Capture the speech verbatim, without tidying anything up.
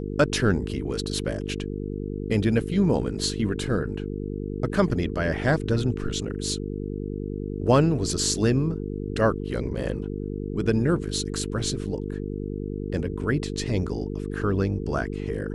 A turnkey was dispatched, and in a few moments he returned, accompanied by a half-dozen prisoners. One was a slim, dark young man with a nervous, expressive look and a great tangle of curling black hair.